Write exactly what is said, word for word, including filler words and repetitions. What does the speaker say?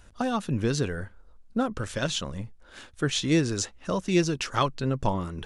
I often visit her, not professionally, for she is as healthy as a trout in a pond.